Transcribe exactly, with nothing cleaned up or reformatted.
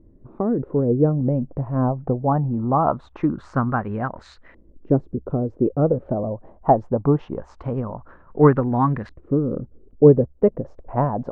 hard for a young mink to have the one he loves choose somebody else, just because the other fellow has the bushiest tail, or the longest fur, or the thickest pads